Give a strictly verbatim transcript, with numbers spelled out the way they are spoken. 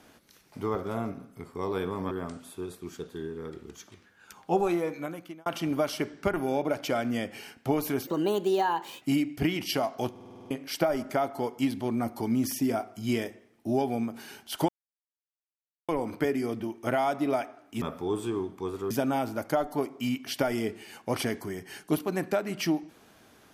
Dobar dan, hvala i vama, sve slušatelji Radio Grčke. Ovo je na neki način vaše prvo obraćanje posredstvom medija i priča o šta i kako izborna komisija je u ovom skorom periodu radila i na pozivu, pozdrav za nas da kako i šta je očekuje. Gospodine Tadiću,